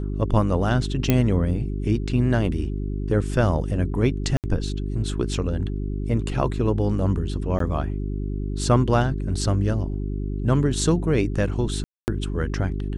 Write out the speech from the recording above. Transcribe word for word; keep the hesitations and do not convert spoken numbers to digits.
Upon the last of January, eighteen ninety, there fell in a great tempest in Switzerland incalculable numbers of larvae, some black and some yellow, numbers so great that hosts of birds were attracted.